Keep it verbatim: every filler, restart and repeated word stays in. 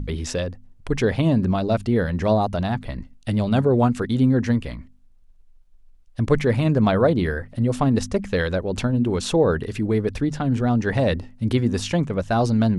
he said. "Put your hand in my left ear and draw out the napkin, and you'll never want for eating or drinking. And put your hand in my right ear, and you'll find a stick there that will turn into a sword if you wave it three times round your head and give you the strength of a thousand men